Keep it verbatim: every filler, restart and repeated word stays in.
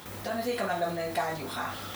เจ้าหน้าที่กำลังดำเนินการอยู่ค่ะ